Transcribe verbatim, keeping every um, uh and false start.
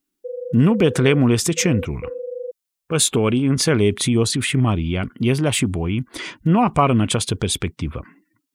Nu Betleemul este centrul. Păstorii, înțelepții, Iosif și Maria, Iezlea și boii, nu apar în această perspectivă.